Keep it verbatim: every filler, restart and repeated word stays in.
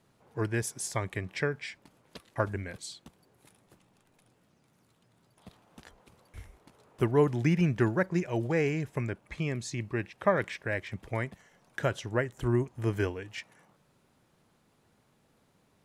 for this sunken church. Hard to miss. The road leading directly away from the P M C Bridge car extraction point cuts right through the village.